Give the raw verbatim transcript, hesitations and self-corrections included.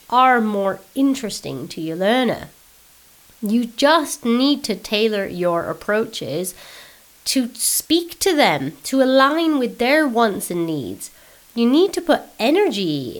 are more interesting to your learner. You just need to tailor your approaches to speak to them, to align with their wants and needs. You need to put energy